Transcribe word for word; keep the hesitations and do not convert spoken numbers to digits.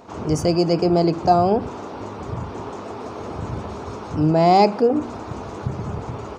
जैसे कि देखिए मैं लिखता हूँ मैक